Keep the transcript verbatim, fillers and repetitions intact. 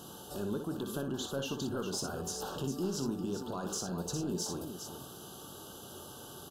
and Liquid Defender specialty herbicides can easily be applied simultaneously.